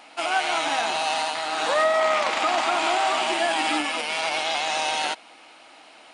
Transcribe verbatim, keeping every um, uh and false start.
Vai, galera! Uh, solta a mão, Guilherme Júnior!